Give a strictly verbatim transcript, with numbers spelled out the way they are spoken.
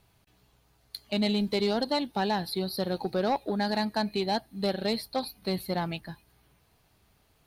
En el interior del palacio se recuperó una gran cantidad de restos de cerámica.